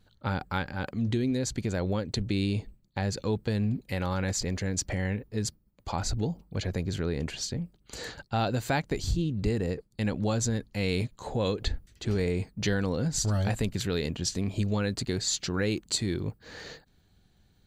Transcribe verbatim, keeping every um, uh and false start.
I, I, I'm doing this because I want to be as open and honest and transparent as possible, which I think is really interesting. Uh, the fact that he did it and it wasn't a quote to a journalist, right. I think is really interesting. He wanted to go straight to